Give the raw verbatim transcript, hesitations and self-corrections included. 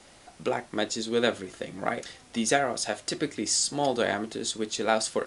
Black matches with everything, right? These arrows have typically small diameters, which allows for